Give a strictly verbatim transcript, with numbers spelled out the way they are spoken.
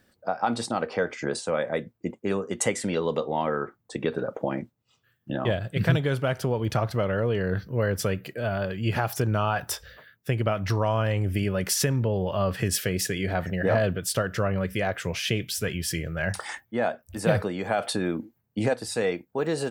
uh, I'm just not a caricaturist, so I, I it, it it takes me a little bit longer to get to that point. You know? Yeah, it mm-hmm. kind of goes back to what we talked about earlier, where it's like uh, you have to not think about drawing the like symbol of his face that you have in your yep. head, but start drawing like the actual shapes that you see in there. Yeah, exactly. Yeah. You have to you have to say, what is it